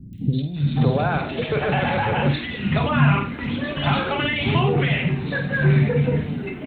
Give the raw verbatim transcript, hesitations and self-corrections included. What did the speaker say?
Collapse. Collapse? How come it ain't moving?